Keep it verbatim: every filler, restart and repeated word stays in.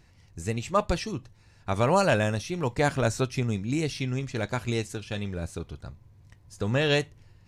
זה נשמע פשוט, אבל וואלה, לאנשים לוקח לעשות שינויים. לי יש שינויים שלקח לי עשר שנים לעשות אותם. זאת אומרת,